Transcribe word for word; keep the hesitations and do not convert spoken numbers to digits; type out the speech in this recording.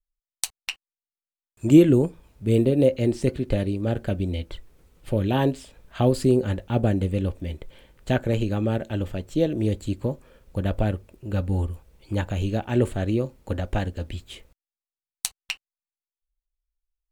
Ngilu bende ne en Secretary mar Cabinet for Lands, Housing and Urban Development chakre higa mar aluf achiel mia ochiko kod apar gaboro nyaka higa aluf ariyo kod apar gabich.